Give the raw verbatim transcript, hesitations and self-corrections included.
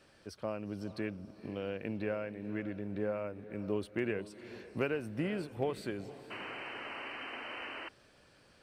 Genghis Khan visited uh, India and invaded India in, in those periods, whereas these horses